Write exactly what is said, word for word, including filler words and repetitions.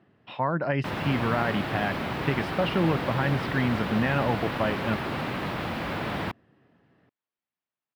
Hard Iced Tea Variety Pack. Take a special look behind the screens of the Nana Opal fight and